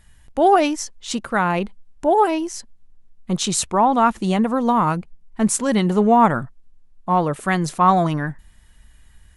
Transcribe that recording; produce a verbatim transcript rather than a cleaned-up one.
"Boys!" she cried. "Boys!" And she sprawled off the end of her log and slid into the water, all her friends following her.